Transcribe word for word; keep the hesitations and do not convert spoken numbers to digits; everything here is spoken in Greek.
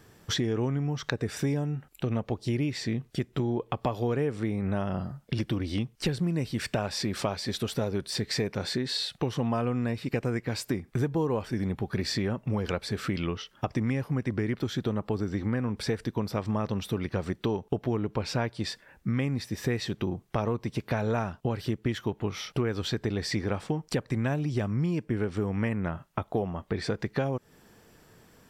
ο Ιερώνυμος κατευθείαν τον αποκηρύσει και του απαγορεύει να λειτουργεί, και ας μην έχει φτάσει η φάση στο στάδιο της εξέτασης, πόσο μάλλον να έχει καταδικαστεί. «Δεν μπορώ αυτή την υποκρισία», μου έγραψε φίλος. «Απ' τη μία έχουμε την περίπτωση των αποδεδειγμένων ψεύτικων θαυμάτων στο Λυκαβητό, όπου ο Λοπασάκης μένει στη θέση του, παρότι και καλά ο Αρχιεπίσκοπος του έδωσε τελεσίγραφο, και απ' την άλλη για μη επιβεβαιωμένα ακόμα περιστατικά